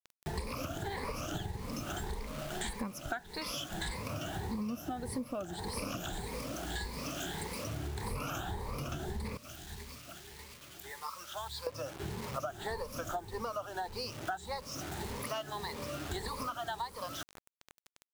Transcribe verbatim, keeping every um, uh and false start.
Ganz praktisch. Man muss noch ein bisschen vorsichtig sein. Wir machen Fortschritte, aber Kellet bekommt immer noch Energie. Was jetzt? Kleinen Moment. Wir suchen nach einer weiteren Sch